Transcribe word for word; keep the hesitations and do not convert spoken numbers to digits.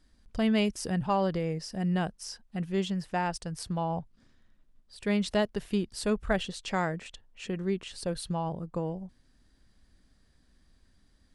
Playmates and holidays and nuts and visions vast and small. Strange that the feet so precious charged should reach so small a goal.